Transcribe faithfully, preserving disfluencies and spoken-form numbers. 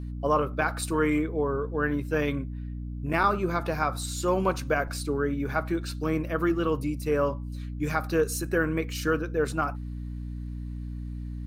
a lot of backstory or or anything. Now you have to have so much backstory. You have to explain every little detail. You have to sit there and make sure that there's not